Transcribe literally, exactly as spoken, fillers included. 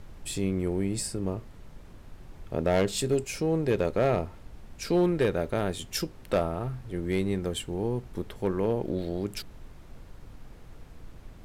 싱有意思吗? 아, 날씨도 추운데다가 추운데다가 아주 춥다. 原因的说不透露无